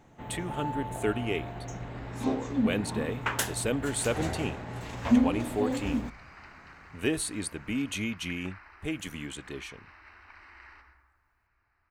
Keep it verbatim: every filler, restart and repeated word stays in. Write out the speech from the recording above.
two hundred thirty-eight for Wednesday, December seventeenth, twenty fourteen. This is the B G G Page Views edition.